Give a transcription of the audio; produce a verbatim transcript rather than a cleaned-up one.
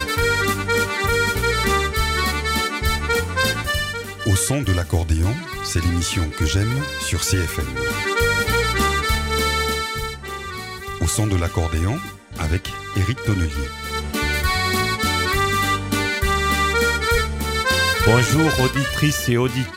Au son de l'accordéon, c'est l'émission que j'aime sur C F M. Au son de l'accordéon avec Éric Tonnelier. Bonjour auditrices et auditeurs.